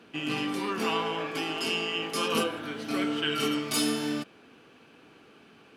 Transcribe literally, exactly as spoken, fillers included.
We were on the eve of destruction.